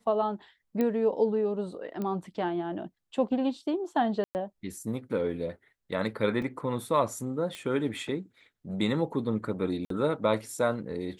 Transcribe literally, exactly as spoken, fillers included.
falan görüyor oluyoruz mantıken yani. Çok ilginç değil mi sence de? Kesinlikle öyle. Yani kara delik konusu aslında şöyle bir şey. Benim okuduğum kadarıyla da belki sen e,